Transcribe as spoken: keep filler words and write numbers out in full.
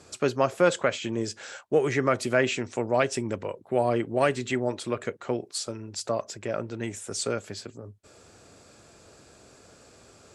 I suppose my first question is, what was your motivation for writing the book? Why why did you want to look at cults and start to get underneath the surface of them?